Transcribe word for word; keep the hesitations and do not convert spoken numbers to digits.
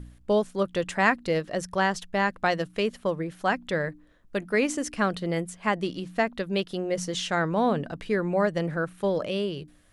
Both looked attractive as glassed back by the faithful reflector, but Grace's countenance had the effect of making Missus Charmon appear more than her full age.